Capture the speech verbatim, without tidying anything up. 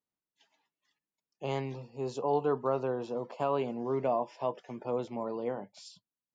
And his older brothers O'Kelly and Rudolph helped compose more lyrics.